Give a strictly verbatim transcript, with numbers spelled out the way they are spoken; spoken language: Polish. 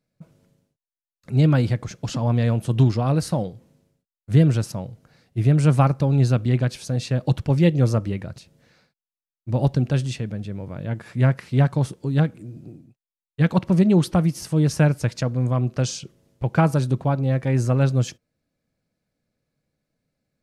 Nie ma ich jakoś oszałamiająco dużo, ale są. Wiem, że są. I wiem, że warto o nie zabiegać, w sensie odpowiednio zabiegać. Bo o tym też dzisiaj będzie mowa. Jak, jak, jak, jak, jak odpowiednio ustawić swoje serce. Chciałbym wam też pokazać dokładnie, jaka jest zależność